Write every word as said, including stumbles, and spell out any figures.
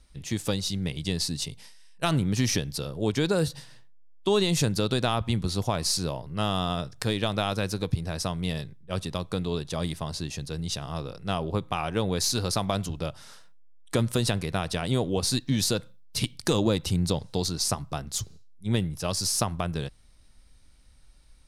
去分析每一件事情，让你们去选择。我觉得多一点选择对大家并不是坏事哦，那可以让大家在这个平台上面了解到更多的交易方式，选择你想要的。那我会把认为适合上班族的跟分享给大家，因为我是预设各位听众都是上班族，因为你只要是上班的人